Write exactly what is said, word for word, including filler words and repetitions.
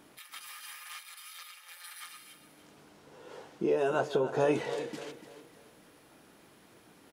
Yeah, that's okay.